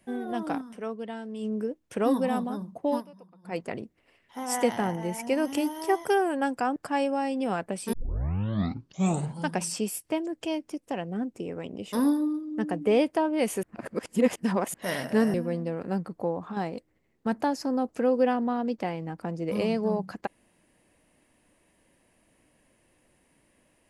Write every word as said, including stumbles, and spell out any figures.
なんかプログラミング、プログラマー、コードとか書いたりしてたんですけど、結局、なんか界隈には私、なんかシステム系って言ったらなんて言えばいいんでしょう。なんかデータベース、ディレクターは何て言えばいいんだろう。なんかこう、はい。またそのプログラマーみたいな感じで英語を語